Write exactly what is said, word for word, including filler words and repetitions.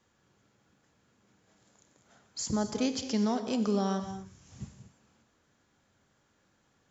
смотреть кино игла